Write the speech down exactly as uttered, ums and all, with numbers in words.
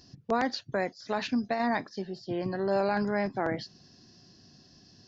Widespread slash and burn activity in the lowland rainforest.